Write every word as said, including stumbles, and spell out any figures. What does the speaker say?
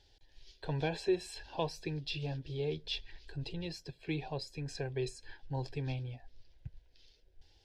Conversys Hosting GmbH continues the free hosting service Multimania.